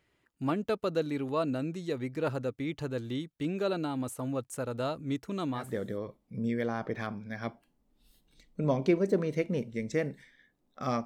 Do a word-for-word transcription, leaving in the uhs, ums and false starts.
ಮಂಟಪದಲ್ಲಿರುವ ನಂದಿಯ ವಿಗ್ರಹದ ಪೀಠದಲ್ಲಿ ಪಿಂಗಲನಾಮ ಸಂವತ್ಸರದ ಮಿಥುನ ಮಾಸ เดี๋ยวเดี๋ยวมีเวลาไปทำนะครับคุณหมอกิมก็จะมีเทคนิคอย่างเช่น